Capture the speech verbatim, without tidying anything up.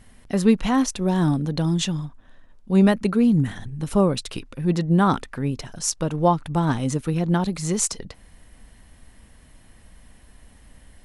As we passed round the donjon, we met the green man, the forest keeper, who did not greet us, but walked by as if we had not existed.